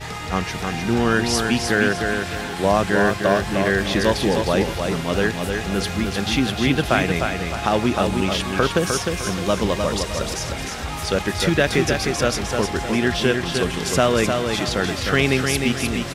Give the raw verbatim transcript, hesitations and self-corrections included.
entrepreneur, speaker, blogger, thought leader. She's also a wife, a mother, and, this re and she's redefining how we unleash purpose and level up our success. So after two decades of success in corporate leadership and social selling, she started training, speaking,